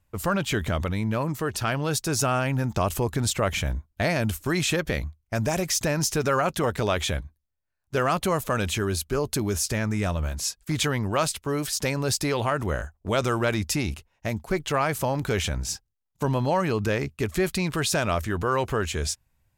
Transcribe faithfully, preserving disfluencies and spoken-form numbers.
The furniture company known for timeless design and thoughtful construction and free shipping, and that extends to their outdoor collection. Their outdoor furniture is built to withstand the elements, featuring rust-proof stainless steel hardware, weather-ready teak, and quick-dry foam cushions. For Memorial Day, get fifteen percent off your Burrow purchase